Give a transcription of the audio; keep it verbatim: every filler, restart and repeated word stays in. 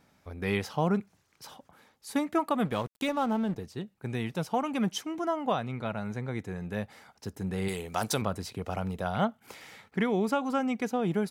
내일 서른 서, 수행평가면 몇 개만 하면 되지? 근데 일단 서른 개면 충분한 거 아닌가라는 생각이 드는데 어쨌든 내일 만점 받으시길 바랍니다. 그리고 오사구사님께서 이럴